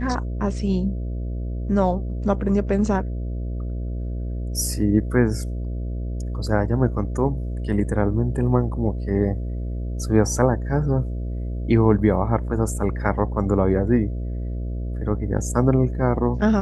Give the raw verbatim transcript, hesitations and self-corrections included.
Ah, así, no, no aprendí a pensar. Sí, pues, o sea, ella me contó que literalmente el man como que subió hasta la casa y volvió a bajar pues hasta el carro cuando lo había así, pero que ya estando en el carro, Ajá.